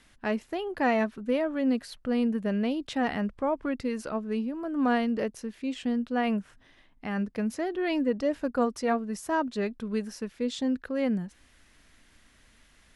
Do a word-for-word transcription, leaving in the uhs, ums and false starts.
I think I have therein explained the nature and properties of the human mind at sufficient length, and considering the difficulty of the subject with sufficient clearness.